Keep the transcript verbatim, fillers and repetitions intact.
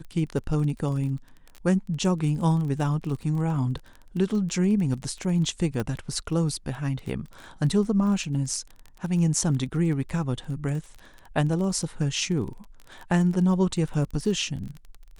to keep the pony going, went jogging on without looking round, little dreaming of the strange figure that was close behind him, until the Marchioness, having in some degree recovered her breath, and the loss of her shoe, and the novelty of her position,